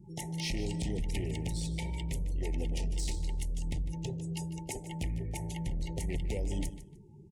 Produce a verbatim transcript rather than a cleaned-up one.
Shield your fears, your limits. From your belly